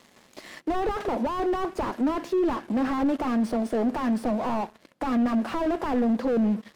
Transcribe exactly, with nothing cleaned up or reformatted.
นายรักบอกว่านอกจากหน้าที่หลักนะคะในการส่งเสริมการส่งออกการนำเข้าและการลงทุน